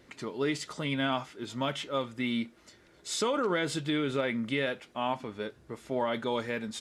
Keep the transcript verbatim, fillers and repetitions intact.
to at least clean off as much of the soda residue as I can get off of it before I go ahead and